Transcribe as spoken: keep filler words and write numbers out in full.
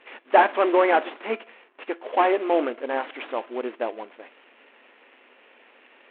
That's what I'm going out. Just take, take a quiet moment and ask yourself, what is that one thing?